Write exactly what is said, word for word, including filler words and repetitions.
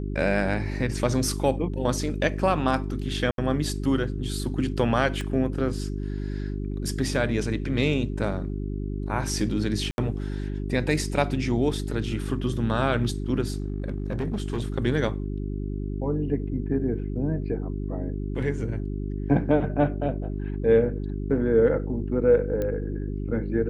É, eles fazem uns copão assim, é clamato que chama, uma mistura de suco de tomate com outras especiarias ali, pimenta, ácidos, eles chamam. Tem até extrato de ostra, de frutos do mar, misturas. É, é bem gostoso, fica bem legal. Olha que interessante, rapaz. Pois é. É, você vê, a cultura é, estrangeira